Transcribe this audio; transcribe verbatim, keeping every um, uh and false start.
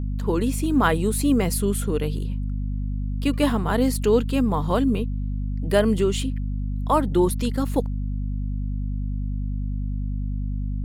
थोड़ी सी मायूसी महसूस हो रही है क्योंकि हमारे स्टोर के माहौल में गर्मजोशी और दोस्ती का फुक